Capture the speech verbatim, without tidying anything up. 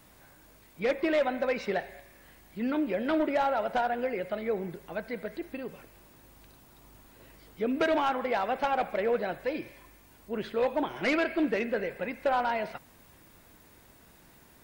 எட்டிலே வந்தவை சில, இன்னும் எண்ண முடியாத அவதாரங்கள் எத்தனையோ உண்டு. அவற்றை பற்றி பிரிவு பார்ப்போம். எம்பெருமானுடைய அவதார பிரயோஜனத்தை ஒரு ஸ்லோகம் அனைவருக்கும் தெரிந்ததே. பரித்ராணாய